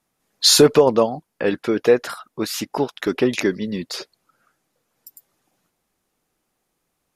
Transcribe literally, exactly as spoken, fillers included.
Cependant, elle peut être aussi courte que quelques minutes.